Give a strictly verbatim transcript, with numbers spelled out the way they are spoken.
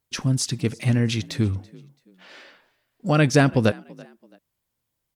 which ones to give energy to. One example that